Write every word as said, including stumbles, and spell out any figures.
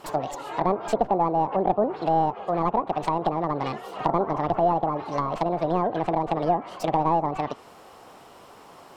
públics. Per tant, sí que estem davant d'un repunt d'una lacra que pensàvem que anàvem abandonant. Per tant, doncs amb aquesta idea de que la, la història no és lineal i no sempre avancem a millor, sinó que a vegades avancem a pitjor.